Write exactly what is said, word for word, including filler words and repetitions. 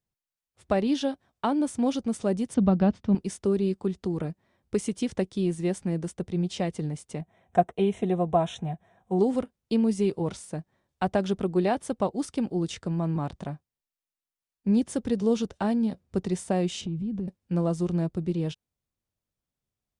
В Париже Анна сможет насладиться богатством истории и культуры, посетив такие известные достопримечательности, как Эйфелева башня, Лувр и музей Орсе, а также прогуляться по узким улочкам Монмартра. Ницца предложит Анне потрясающие виды на Лазурное побережье.